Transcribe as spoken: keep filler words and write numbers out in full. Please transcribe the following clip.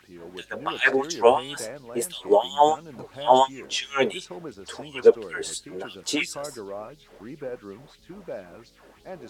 The Bible draws is the long, long journey toward the person of Jesus. Three bedrooms, two baths, and